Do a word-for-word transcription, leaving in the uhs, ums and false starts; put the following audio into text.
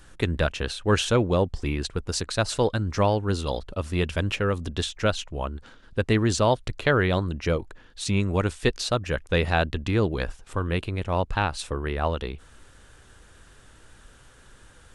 and Duchess were so well pleased with the successful and droll result of the adventure of the Distressed One that they resolved to carry on the joke, seeing what a fit subject they had to deal with for making it all pass for reality.